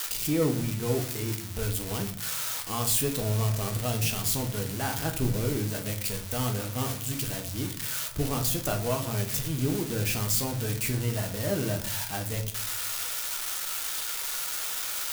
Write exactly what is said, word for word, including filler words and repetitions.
Here We Go et Besoin. Ensuite, on entendra une chanson de La Ratoureuse avec Dans le rang du gravier, pour ensuite avoir un trio de chansons de Curé Labelle avec